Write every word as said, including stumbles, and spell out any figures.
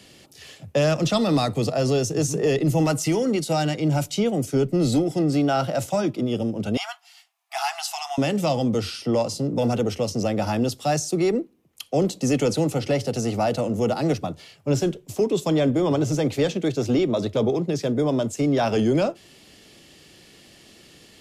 Äh, und schauen wir, Markus, also es ist äh, Informationen, die zu einer Inhaftierung führten, suchen Sie nach Erfolg in Ihrem Unternehmen. Geheimnisvoller Moment, warum, beschlossen, warum hat er beschlossen, sein Geheimnis preiszugeben? Und die Situation verschlechterte sich weiter und wurde angespannt. Und es sind Fotos von Jan Böhmermann. Es ist ein Querschnitt durch das Leben. Also ich glaube, unten ist Jan Böhmermann zehn Jahre jünger.